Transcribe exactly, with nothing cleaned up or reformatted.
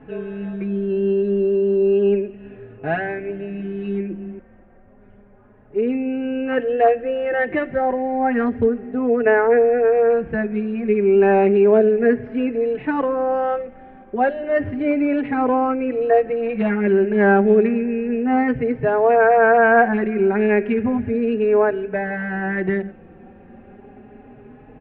آمين آمين. إن الذين كفروا ويصدون عن سبيل الله والمسجد الحرام والمسجد الحرام الذي جعلناه للناس سواء العاكف فيه والباد